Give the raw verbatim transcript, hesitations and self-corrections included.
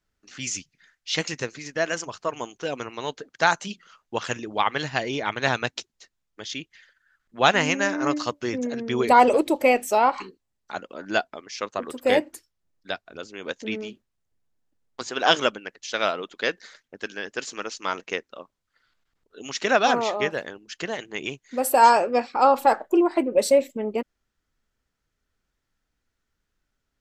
تنفيذي. الشكل التنفيذي ده لازم اختار منطقه من المناطق بتاعتي واخلي واعملها ايه، اعملها مكت. ماشي. وانا هنا انا اتخضيت، قلبي مم. ده على وقف. الاوتوكاد صح؟ على... لا مش شرط على الاوتوكاد. اوتوكاد. لا لازم يبقى ثري مم. دي، بس بالاغلب انك تشتغل على الاوتوكاد، هت- ترسم الرسمه على الكاد. اه المشكله اه بقى مش في اه كده، المشكله ان ايه. بس اه آه، فكل واحد بيبقى شايف من